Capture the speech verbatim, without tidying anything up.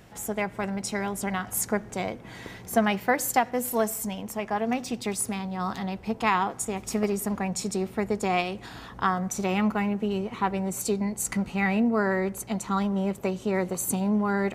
So therefore the materials are not scripted. So my first step is listening. So I go to my teacher's manual and I pick out the activities I'm going to do for the day. Um, today I'm going to be having the students comparing words and telling me if they hear the same word